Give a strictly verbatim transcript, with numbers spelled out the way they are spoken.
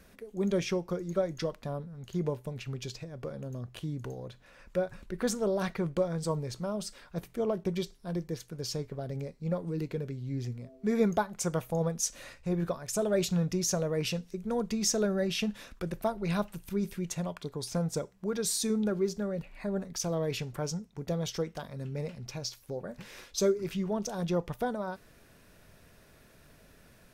Windows shortcut, you got a drop down, and keyboard function, we just hit a button on our keyboard. But because of the lack of buttons on this mouse, I feel like they just added this for the sake of adding it. You're not really going to be using it. Moving back to performance, here we've got acceleration and deceleration. Ignore deceleration, but the fact we have the three three ten optical sensor would assume there is no inherent acceleration present. We'll demonstrate that in a minute and test for it. So if you want to add your Perfetto app,